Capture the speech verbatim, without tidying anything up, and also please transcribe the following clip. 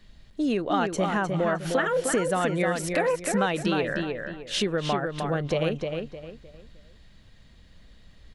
You ought you to ought have to more have flounces, flounces on your on skirts, skirts my, dear, my dear, she remarked, she remarked one day. One day.